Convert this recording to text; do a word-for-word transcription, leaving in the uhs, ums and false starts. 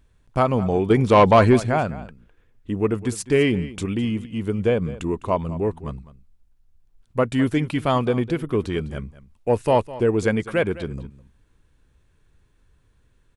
Panel moldings are by his hand. He would have disdained to leave even them to a common workman. But do you think he found any difficulty in them, or thought there was any credit in them?